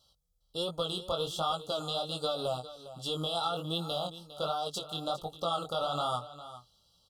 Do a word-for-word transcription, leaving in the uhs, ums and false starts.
ਇਹ बड़ी परेशान करने वाली गल है जे मैं हर महीने किराए च किन्ना भुगतान करा ना।